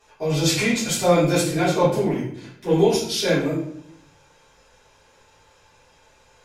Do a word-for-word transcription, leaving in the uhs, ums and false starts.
Els escrits estaven destinats al públic, però molts semblen